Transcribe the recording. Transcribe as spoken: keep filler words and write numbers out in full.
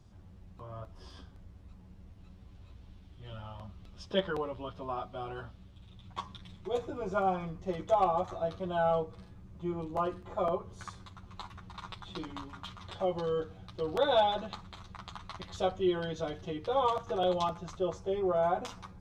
but you know, the sticker would have looked a lot better. With the design taped off, I can now do light coats to cover the red, except the areas I've taped off that I want to still stay red.